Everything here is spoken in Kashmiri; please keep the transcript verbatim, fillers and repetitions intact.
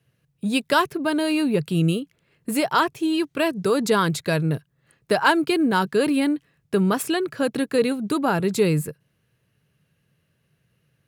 یہِ کَتھ بنٲیِو یٔقیٖنی زِ اَتھ یِیہِ پرٛٮ۪تھ دۄہ جانٛچ کرنہٕ، تہٕ اَمہِ کٮ۪ن ناکارۍیَن تہٕ مسلن خٲطرٕ کٔرِو دُبارٕ جٲیزٕ۔